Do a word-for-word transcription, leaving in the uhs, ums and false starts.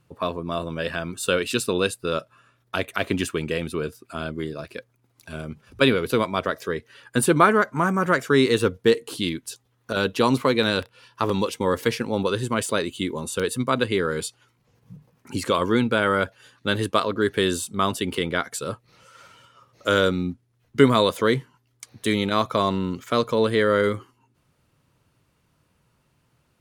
more powerful Mile of Mayhem. So it's just a list that I, I can just win games with. I really like it. Um, but anyway, we're talking about Madrak three. And so my, my Madrak three is a bit cute. Uh, John's probably going to have a much more efficient one, but this is my slightly cute one. So it's in Band of Heroes. He's got a Rune Bearer, and then his battle group is Mountain King Axa, um, Boomhowler three, Dunian Archon, Fellcaller Hero,